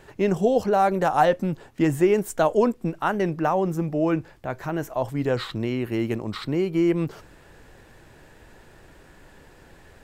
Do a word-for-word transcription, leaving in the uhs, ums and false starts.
in Hochlagen der Alpen, wir sehen es da unten an den blauen Symbolen, da kann es auch wieder Schnee, Regen und Schnee geben.